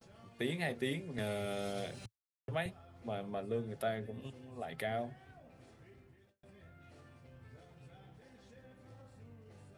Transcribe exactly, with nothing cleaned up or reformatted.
Tiếng hai tiếng ờ, mấy mà mà lương người ta cũng lại cao.